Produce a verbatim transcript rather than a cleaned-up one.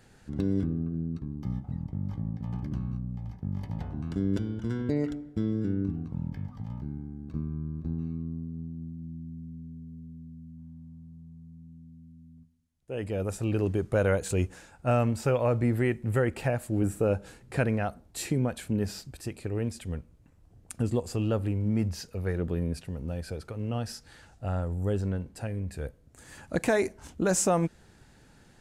There you go, that's a little bit better actually. Um, so I'd be re very careful with uh, cutting out too much from this particular instrument. There's lots of lovely mids available in the instrument though, so it's got a nice uh, resonant tone to it. Okay, let's um,